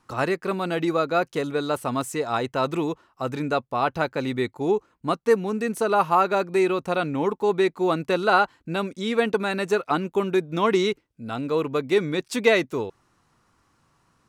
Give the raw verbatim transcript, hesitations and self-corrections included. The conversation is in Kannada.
ಕಾರ್ಯಕ್ರಮ ನಡೀವಾಗ ಕೆಲ್ವೆಲ್ಲ ಸಮಸ್ಯೆ ಆಯ್ತಾದ್ರೂ ಅದ್ರಿಂದ ಪಾಠ ಕಲೀಬೇಕು ಮತ್ತೆ ಮುಂದಿನ್ಸಲ ಹಾಗಾಗ್ದೇ ಇರೋ ಥರ ನೋಡ್ಕೋಬೇಕು ಅಂತೆಲ್ಲ ನಮ್ ಈವೆಂಟ್ ಮ್ಯಾನೇಜರ್ ಅನ್ಕೊಂಡಿದ್ನೋಡಿ ನಂಗವ್ರ್ ಬಗ್ಗೆ ಮೆಚ್ಚುಗೆ ಆಯ್ತು.